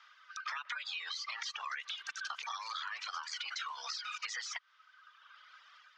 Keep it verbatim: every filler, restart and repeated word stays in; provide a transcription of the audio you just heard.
Proper use and storage of all high-velocity tools is essential.